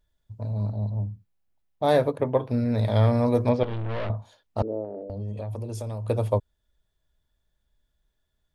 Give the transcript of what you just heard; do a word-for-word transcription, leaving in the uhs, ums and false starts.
اه اه اه آه، هي فكرة برضه ان يعني انا من وجهة نظري اللي هو على يعني فاضل لي سنة وكده.